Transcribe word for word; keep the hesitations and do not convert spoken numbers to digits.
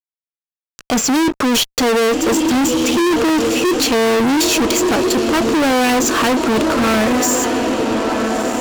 As we push towards a sustainable future, we should start to popularize hybrid cars.